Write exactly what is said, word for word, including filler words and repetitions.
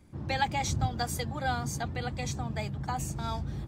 pela questão da segurança, pela questão da educação.